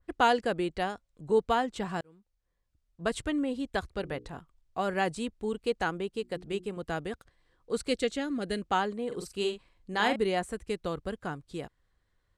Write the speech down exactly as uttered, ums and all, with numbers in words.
پال کا بیٹا گوپال چہارم بچپن میں ہی تخت پر بیٹھا اور راجیب پور کے تانبے کے کتبے کے مطابق اس کے چچا مدن پال نے اس کے نائب ریاست کے طور پر کام کیا۔